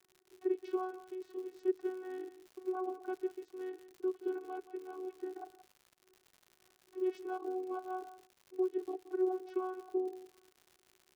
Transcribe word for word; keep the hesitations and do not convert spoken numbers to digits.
Tri články sú vysvetlené v malom katechizme doktora Martina Luthera. Dnešná úvaha bude vo prvom článku